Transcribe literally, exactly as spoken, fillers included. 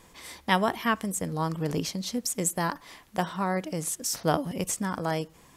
Now, what happens in long relationships is that the heart is slow. It's not like